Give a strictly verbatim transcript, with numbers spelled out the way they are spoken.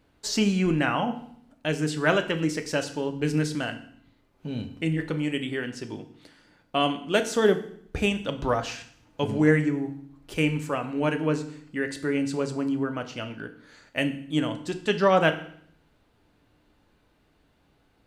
see you now as this relatively successful businessman hmm. in your community here in Cebu. Um, let's sort of paint a brush of hmm. where you came from, what it was, your experience was when you were much younger. And, you know, to, to draw that